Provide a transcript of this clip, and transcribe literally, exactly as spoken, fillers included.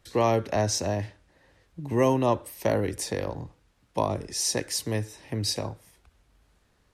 described as a grown-up fairy tale by Sexsmith himself.